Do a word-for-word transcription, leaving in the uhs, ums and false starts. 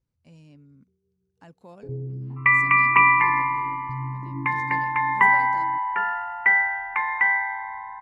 אלכוהול, סמים והתאבדויות. מדהים. מחקרים. אז לא יותר.